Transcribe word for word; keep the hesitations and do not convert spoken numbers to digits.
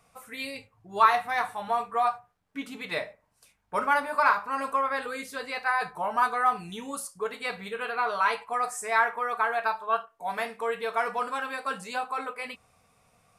free Wi-Fi সমগ্ৰ পৃথিৱীতে বন্ধুবান্ধৱীসকল আপোনালোকৰ বাবে লৈছো আজি এটা গৰমা গৰম নিউজ গতিকে ভিডিঅ'টো এটা লাইক কৰক শ্বেয়াৰ কৰক আৰু এটা তলত কমেন্ট কৰি দিয়ক আৰু বন্ধুবান্ধৱীসকল যিসকল লোকে